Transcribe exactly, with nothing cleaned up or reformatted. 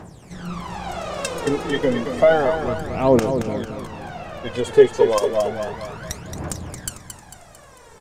You can fire it without it. It just takes a lot longer.